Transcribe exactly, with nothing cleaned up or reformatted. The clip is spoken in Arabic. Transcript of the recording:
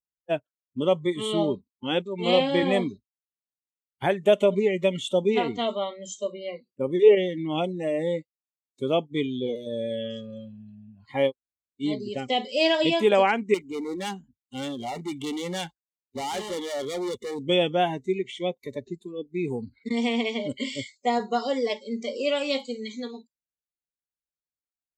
مربي اسود، ما يبقى مربي نمر. هل ده طبيعي؟ ده مش طبيعي. لا طبعا مش طبيعي. طبيعي انه هن ايه تربي الحيوان. طب ايه رايك انت لو عندك جنينه، اه لو عندك جنينه لو عايزه غاويه تربيه بقى هاتيلك شويه كتاكيت وربيهم. طب بقول لك انت ايه رايك ان احنا ممكن